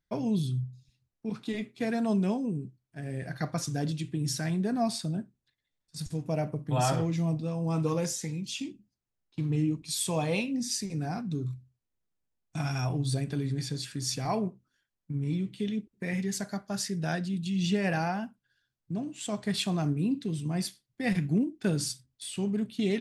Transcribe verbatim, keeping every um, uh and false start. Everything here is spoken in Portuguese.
só uso. Porque, querendo ou não, é, a capacidade de pensar ainda é nossa, né? Se você for parar para pensar, Claro. hoje um, ado- um adolescente que meio que só é ensinado a usar a inteligência artificial, meio que ele perde essa capacidade de gerar não só questionamentos, mas perguntas sobre o que